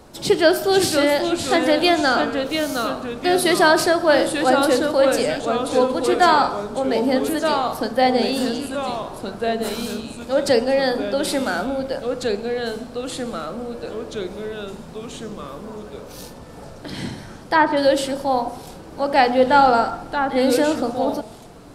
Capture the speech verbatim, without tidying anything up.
吃着素食，看着电脑，跟学校社会完全脱节。我不知道我每天自己存在的意义。我整个人都是麻木的。我整个人都是麻木的。我整个人都是麻木的。大学的时候，我感觉到了人生和工作。